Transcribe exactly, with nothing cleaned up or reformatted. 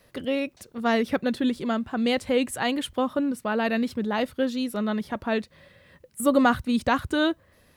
aufgeregt, weil ich habe natürlich immer ein paar mehr Takes eingesprochen. Das war leider nicht mit Live-Regie, sondern ich habe halt so gemacht, wie ich dachte.